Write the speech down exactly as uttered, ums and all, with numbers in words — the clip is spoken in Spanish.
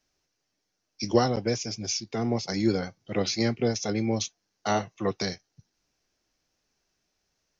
Igual a veces necesitamos ayuda, pero siempre salimos a flote.